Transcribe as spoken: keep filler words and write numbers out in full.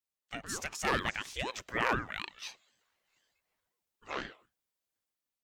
It sticks out like a huge brown ridge.